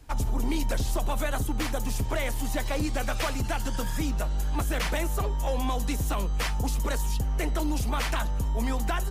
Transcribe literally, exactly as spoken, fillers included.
Por Midas, só para ver a subida dos preços e a caída da qualidade de vida. Mas é bênção ou maldição? Os preços tentam nos matar. Humildade